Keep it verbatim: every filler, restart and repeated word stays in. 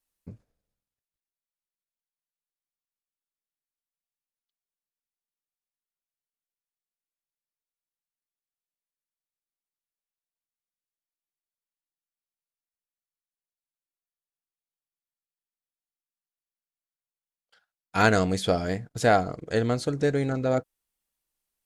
Ah, no, muy suave. O sea, el man soltero y no andaba.